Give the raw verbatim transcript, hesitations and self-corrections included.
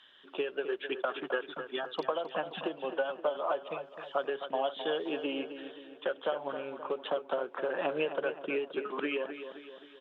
ਕਿ ਇਹਦੇ ਵਿੱਚ ਵੀ ਕਾਫੀ ਡੈਥਸ ਹੁੰਦੀਆਂ। ਸੋ ਬੜਾ ਸੈਂਸਿਟਿਵ ਮੁੱਦਾ ਹੈ, ਪਰ ਆਈ ਥਿੰਕ ਸਾਡੇ ਸਮਾਜ 'ਚ ਇਹਦੀ ਚਰਚਾ ਹੋਣੀ ਕੁਛ ਹੱਦ ਤੱਕ ਅਹਿਮੀਅਤ ਰੱਖਦੀ ਹੈ, ਜ਼ਰੂਰੀ ਹੈ।